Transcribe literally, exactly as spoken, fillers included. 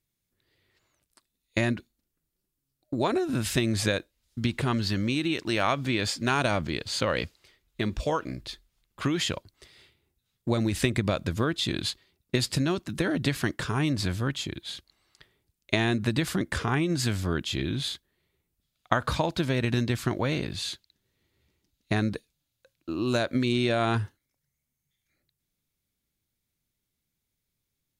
And one of the things that becomes immediately obvious, not obvious, sorry, important, crucial, when we think about the virtues, is to note that there are different kinds of virtues. And the different kinds of virtues are cultivated in different ways. And let me uh,